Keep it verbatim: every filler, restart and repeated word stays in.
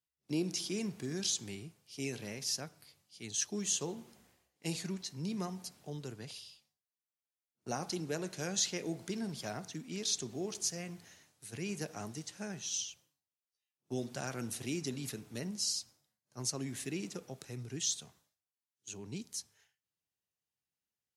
Neemt geen beurs mee, geen reiszak, geen schoeisel en groet niemand onderweg. Laat in welk huis gij ook binnengaat, uw eerste woord zijn vrede aan dit huis. Woont daar een vredelievend mens, dan zal uw vrede op hem rusten. Zo niet,